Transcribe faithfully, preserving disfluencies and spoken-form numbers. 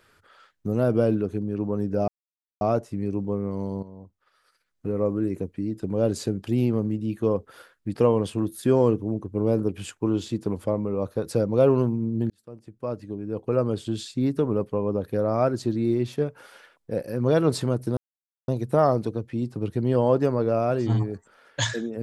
Non è bello che mi rubano i dati, mi rubano quelle robe lì, capito? Magari se prima mi dico, mi trovo una soluzione, comunque per vendere più sicuro il sito, non farmelo hackerare. Cioè, magari uno mi sta antipatico, vedo quello ha messo il sito, me lo provo ad hackerare, ci riesce, e, e magari non ci mette neanche tanto, capito? Perché mi odia magari. Esatto. E mi-